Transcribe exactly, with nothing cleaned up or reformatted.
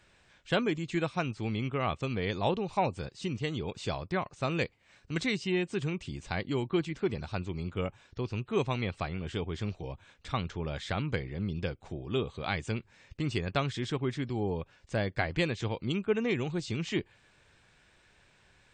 陕北地区的汉族民歌啊，分为劳动号子、信天游、小调三类。那么这些自成体裁又各具特点的汉族民歌，都从各方面反映了社会生活，唱出了陕北人民的苦乐和爱憎，并且呢，当时社会制度在改变的时候，民歌的内容和形式